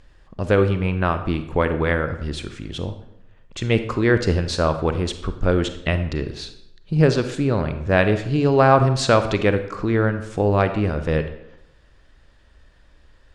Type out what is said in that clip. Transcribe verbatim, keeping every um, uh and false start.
although he may not be quite aware of his refusal, to make clear to himself what his proposed end is. He has a feeling that if he allowed himself to get a clear and full idea of it,